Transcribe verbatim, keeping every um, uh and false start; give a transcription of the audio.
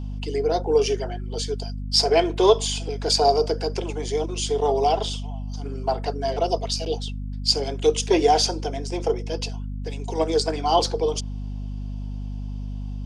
equilibrar ecològicament la ciutat. Sabem tots que s'ha detectat transmissions irregulars en mercat negre de parcel·les. Sabem tots que hi ha assentaments d'infrahabitatge. Tenim colònies d'animals que poden